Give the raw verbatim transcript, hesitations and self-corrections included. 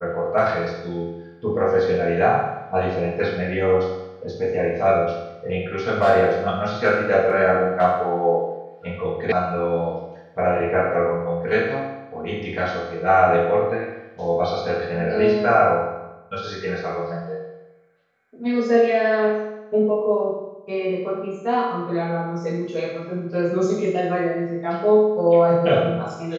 reportajes, tu, tu profesionalidad a diferentes medios especializados e incluso en varios. No, no sé si a ti te atrae algún campo en concreto para dedicarte a algo en concreto, política, sociedad, deporte, o vas a ser generalista, o no sé si tienes algo en mente. Me gustaría un poco eh, deportista, aunque la verdad no sé mucho de deporte, entonces no sé qué tal vaya en ese campo, o algo más general.